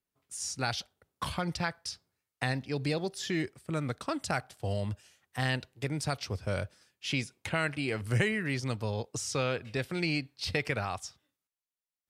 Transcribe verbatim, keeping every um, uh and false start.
slash contact, and you'll be able to fill in the contact form and get in touch with her. She's currently very reasonable, so definitely check it out.